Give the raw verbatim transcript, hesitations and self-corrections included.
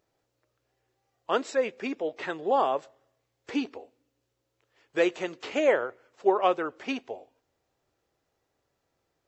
Unsaved people can love people. They can care for other people.